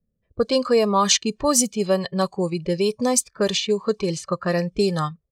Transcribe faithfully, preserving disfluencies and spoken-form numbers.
potem ko je moški pozitiven na covid devetnajst kršil hotelsko karanteno.